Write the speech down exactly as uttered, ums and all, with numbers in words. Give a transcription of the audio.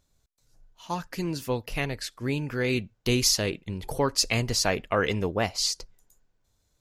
Hawkins Volcanic's green-grey dacite and quartz andesite are in the west.